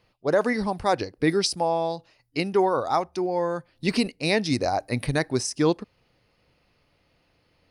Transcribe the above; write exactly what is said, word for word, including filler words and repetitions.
Whatever your home project, big or small, indoor or outdoor, you can Angie that and connect with skilled